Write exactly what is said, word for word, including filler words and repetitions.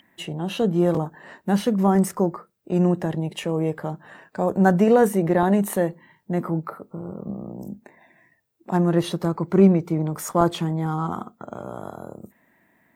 Naša djela, našeg vanjskog i unutarnjeg čovjeka, kao nadilazi granice nekog, um, ajmo reći to tako, primitivnog shvaćanja uh,